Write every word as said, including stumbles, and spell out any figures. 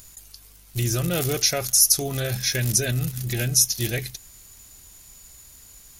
Die Sonderwirtschaftszone Shenzhen grenzt direkt